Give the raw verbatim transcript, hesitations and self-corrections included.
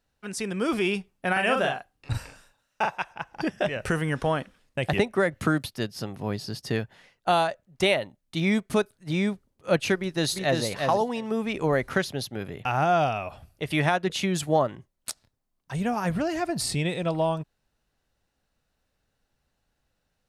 haven't seen the movie, and I know that. Yeah. Proving your point. Thank you. I think Greg Proops did some voices too. Uh, Dan, do you put do you attribute this as, as a as Halloween a, movie or a Christmas movie? Oh, if you had to choose one, you know, I really haven't seen it in a long.